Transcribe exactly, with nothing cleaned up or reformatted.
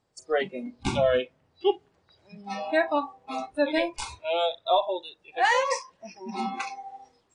It's breaking. Sorry. Careful. It's okay. Uh, I'll hold it. If it